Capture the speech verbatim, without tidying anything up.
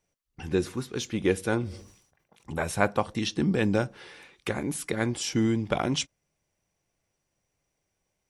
das Fußballspiel gestern, das hat doch die Stimmbänder ganz, ganz schön beansprucht.